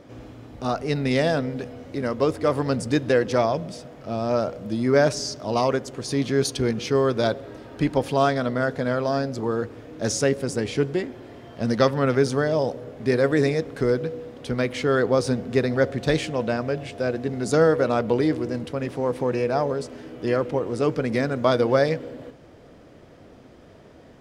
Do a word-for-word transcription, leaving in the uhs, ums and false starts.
Uh, in the end, you know, both governments did their jobs. Uh, the U S allowed its procedures to ensure that people flying on American Airlines were as safe as they should be. And the government of Israel did everything it could to make sure it wasn't getting reputational damage that it didn't deserve. And I believe within twenty-four, forty-eight hours, the airport was open again. And by the way,